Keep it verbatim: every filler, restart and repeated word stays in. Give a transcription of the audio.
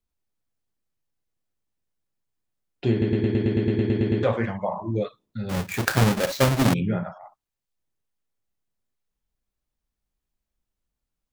对对对对对对对对对对，非常棒。如果呃去看那个三 D 影院的话。